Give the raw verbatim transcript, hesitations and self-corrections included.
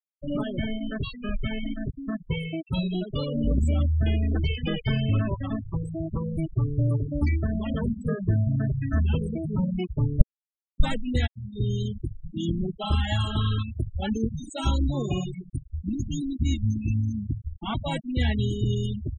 Ni mubaya kwa ndugu zangu, mtu mzidi hapa duniani